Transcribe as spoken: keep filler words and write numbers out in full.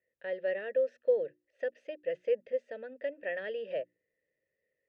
Alvarado score सबसे प्रसिद्ध समंकन प्रणाली है।